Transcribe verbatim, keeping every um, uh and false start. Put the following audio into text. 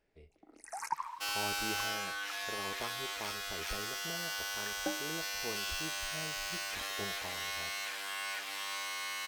ข้อที่ห้าเราต้องให้ความใส่ใจมากๆกับการคัดเลือกคนที่ใช่ให้กับองค์กรครับ